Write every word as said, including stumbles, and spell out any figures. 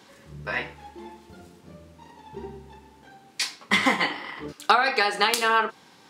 Bye. Alright guys, now you know how to